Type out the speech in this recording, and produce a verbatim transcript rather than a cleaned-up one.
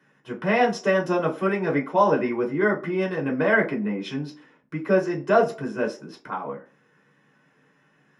Japan stands on a footing of equality with European and American nations because it does possess this power.